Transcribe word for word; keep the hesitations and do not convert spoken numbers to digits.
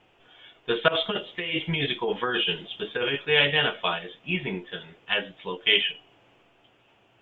The subsequent stage musical version specifically identifies Easington as its location.